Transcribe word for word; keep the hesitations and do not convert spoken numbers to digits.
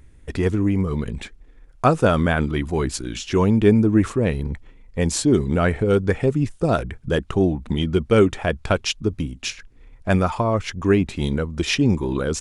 At every moment, other manly voices joined in the refrain, and soon I heard the heavy thud that told me the boat had touched the beach, and the harsh grating of the shingle as